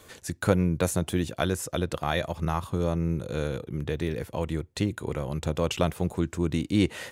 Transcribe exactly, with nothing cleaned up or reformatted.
Sie können das natürlich alles, alle drei auch nachhören äh, in der D L F Audiothek oder unter deutschlandfunkkultur punkt de.